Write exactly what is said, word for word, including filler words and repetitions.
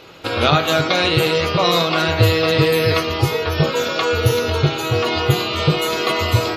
राजा गए कौन दे